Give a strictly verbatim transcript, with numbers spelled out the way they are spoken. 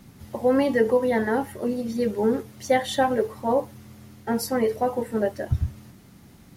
Romée de Gourianoff, Olivier Bon, Pierre-Charles Cros en sont les trois cofondateurs.